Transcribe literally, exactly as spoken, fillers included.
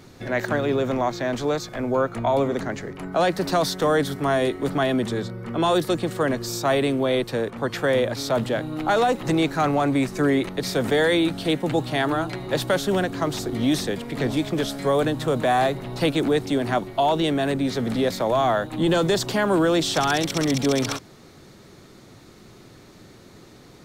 And I currently live in Los Angeles and work all over the country. I like to tell stories with my, with my images. I'm always looking for an exciting way to portray a subject. I like the Nikon one V three. It's a very capable camera, especially when it comes to usage, because you can just throw it into a bag, take it with you, and have all the amenities of a D S L R. You know, this camera really shines when you're doing